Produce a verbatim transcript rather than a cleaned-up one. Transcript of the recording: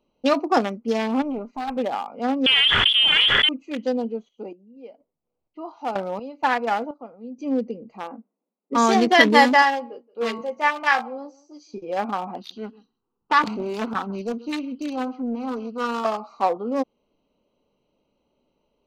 你又不可能编，然后你又发不了，然后你数据真的就随意，就很容易发表，而且很容易进入顶刊。哦，现在在大对在加拿大，无论私企也好，还是大学也好，你的 PhD 要是没有一个好的论